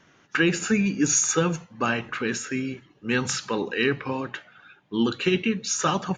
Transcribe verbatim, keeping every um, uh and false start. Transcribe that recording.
Tracy is served by Tracy Municipal Airport, located south of